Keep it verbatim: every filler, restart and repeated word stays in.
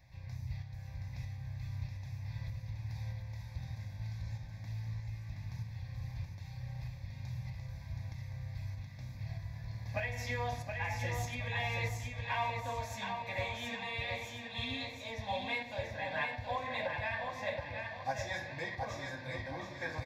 Precios accesibles, autos increíbles y es momento de estrenar. Hoy me dan, o sea, así es, así es, treinta mil pesos.